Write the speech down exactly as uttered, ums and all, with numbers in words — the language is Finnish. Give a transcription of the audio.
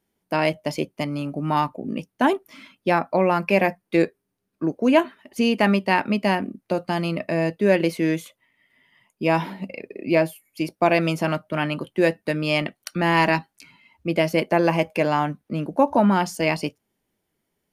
että sitten niin kuin maakunnittain. Ja ollaan kerätty lukuja siitä, mitä, mitä tota niin, työllisyys ja, ja siis paremmin sanottuna niin kuin työttömien määrä, mitä se tällä hetkellä on niin kuin koko maassa ja sitten